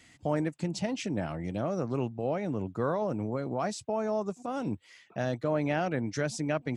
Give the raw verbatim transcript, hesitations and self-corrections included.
point of contention now, you know, the little boy and little girl, and why spoil all the fun uh, going out and dressing up in